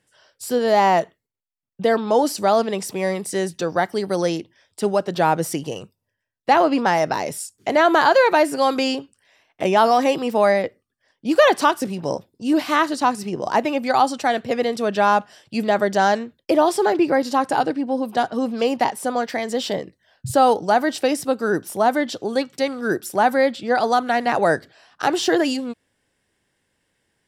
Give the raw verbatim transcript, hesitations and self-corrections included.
so that their most relevant experiences directly relate to what the job is seeking. That would be my advice. And now my other advice is going to be, and y'all going to hate me for it, you got to talk to people. You have to talk to people. I think if you're also trying to pivot into a job you've never done, it also might be great to talk to other people who've done, who've made that similar transition. So leverage Facebook groups, leverage LinkedIn groups, leverage your alumni network. I'm sure that you can